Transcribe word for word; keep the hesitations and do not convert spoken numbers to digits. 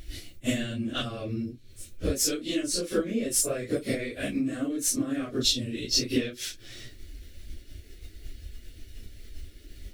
And, um, but so, you know, so for me, it's like, okay, and now it's my opportunity to give